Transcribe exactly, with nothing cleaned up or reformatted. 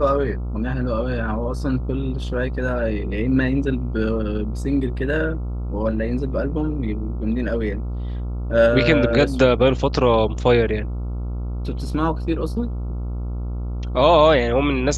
حلوة أوي، أغنية حلوة أوي يعني. هو أصلا كل شوية كده يا إما ينزل ب- بسنجل كده، ولا ينزل بألبوم، يبقوا جامدين أوي يعني. ويكند آه بجد س- بقاله فترة مفاير يعني. أنتوا بتسمعوا كتير أصلا؟ اه اه يعني هو من الناس